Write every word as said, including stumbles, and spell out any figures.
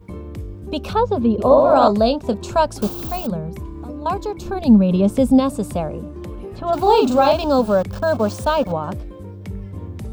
Because of the overall length of trucks with trailers, a larger turning radius is necessary. To avoid driving over a curb or sidewalk,